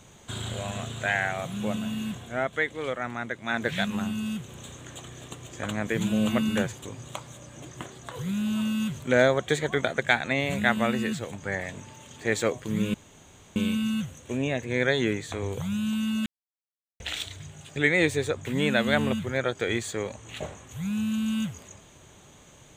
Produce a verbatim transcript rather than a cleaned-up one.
Wong telepon. H P ku lho ra mandek-mandek kan, Mang. Jan nganti mumet ndasku. Lah wedhus kadung tak tekakne kapal sesuk ben. Sesuk bengi. Bengi akhirnya ya iso. Ini ya sesuk bengi tapi kan mlebune rada iso.